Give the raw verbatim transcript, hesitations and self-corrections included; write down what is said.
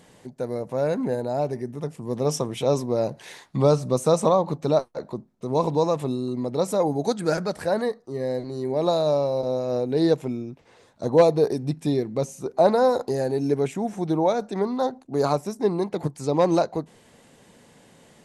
انت بقى فاهم يعني، عادي جدتك في المدرسه مش ازمه يعني. بس بس انا صراحه كنت، لا كنت واخد وضع في المدرسه، وما كنتش بحب اتخانق يعني، ولا ليا في الاجواء دي دي كتير. بس انا يعني اللي بشوفه دلوقتي منك بيحسسني ان انت كنت زمان، لا كنت